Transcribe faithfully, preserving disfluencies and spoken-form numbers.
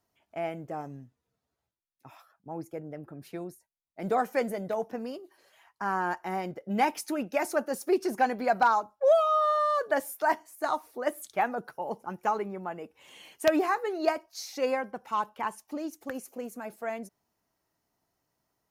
and um, oh, I'm always getting them confused. Endorphins and dopamine. Uh, and next week, guess what the speech is going to be about? Whoa, the selfless chemicals. I'm telling you, Monique. So you haven't yet shared the podcast. Please, please, please, my friends.